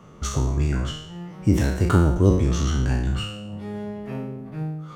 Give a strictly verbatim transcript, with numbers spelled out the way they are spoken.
como míos y traté como propios sus engaños.